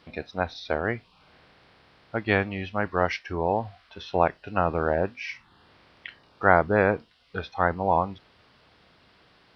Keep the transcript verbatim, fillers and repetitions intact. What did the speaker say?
I think it's necessary. Again, use my brush tool to select another edge. Grab it, this time along